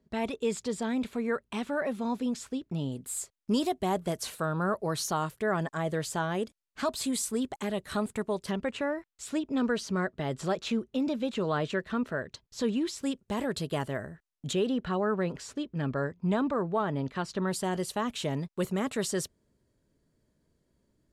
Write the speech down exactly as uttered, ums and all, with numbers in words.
Bed is designed for your ever-evolving sleep needs. Need a bed that's firmer or softer on either side? Helps you sleep at a comfortable temperature? Sleep Number Smart Beds let you individualize your comfort, so you sleep better together. J D Power ranks Sleep Number number one in customer satisfaction with mattresses